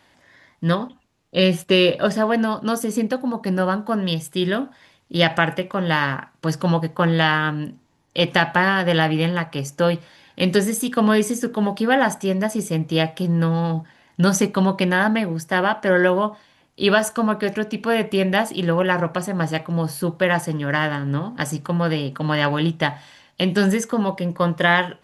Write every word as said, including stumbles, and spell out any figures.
¿no? Este, o sea, bueno, no sé, siento como que no van con mi estilo y aparte con la, pues como que con la mm, etapa de la vida en la que estoy. Entonces sí, como dices tú, como que iba a las tiendas y sentía que no, no sé, como que nada me gustaba, pero luego ibas como que a otro tipo de tiendas y luego la ropa se me hacía como súper aseñorada, ¿no? Así como de, como de abuelita. Entonces como que encontrar